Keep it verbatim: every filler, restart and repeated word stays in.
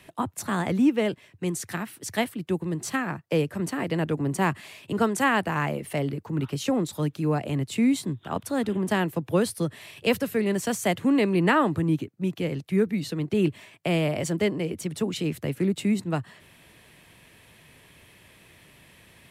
optræder alligevel med en skrif, skriftlig dokumentar, øh, kommentar i den her dokumentar. En kommentar, der øh, faldt kommunikationsrådgiver Anne Thyssen, der optræder i dokumentaren, for brystet. Efterfølgende så satte hun nemlig navn på Michael Dyrby som en del af, altså den øh, T V to-chef, der ifølge Thyssen var